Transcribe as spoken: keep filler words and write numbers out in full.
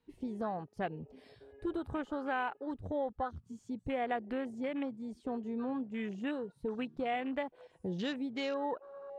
suffisante. Toute autre chose à Outreau, participer à la deuxième édition du Monde du Jeu ce week-end. Jeux vidéo